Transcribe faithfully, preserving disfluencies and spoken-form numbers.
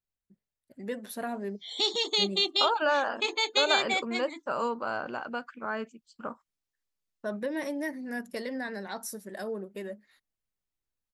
البيض بصراحة بيبقى جميل. اه لا، لا لا الاومليت اه بقى لا باكله عادي بصراحة. طب بما ان احنا اتكلمنا عن العطس في الاول وكده،